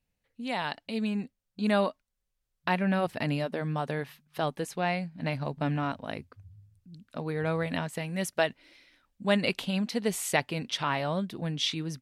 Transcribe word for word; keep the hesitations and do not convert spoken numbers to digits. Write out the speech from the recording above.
Yeah. I mean, you know, I don't know if any other mother felt this way, and I hope I'm not like a weirdo right now saying this, but when it came to the second child, when she was